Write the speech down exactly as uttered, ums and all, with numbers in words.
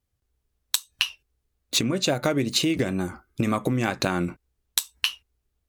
Kimwe kya kabiri ky'igana ni makumi ataano.